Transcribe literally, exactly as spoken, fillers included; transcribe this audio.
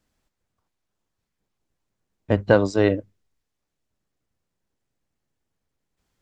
التغذية.